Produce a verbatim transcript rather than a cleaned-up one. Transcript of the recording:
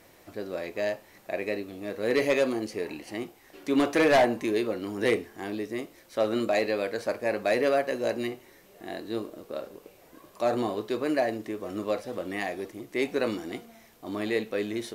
अर्थात् भएका कार्यकारी भूमिका रहिरहेका मान्छेहरूले चाहिँ त्यो मात्रै राजनीति हो भन्नु हुँदैन। हामीले चाहिँ सदन बाहिरबाट सरकार बाहिरबाट गर्ने जो कर्म हो त्यो पनि राजनीति हो भन्नुपर्छ भन्ने आएको थिएँ। त्यही क्रममा नै मैले अहिले पहिले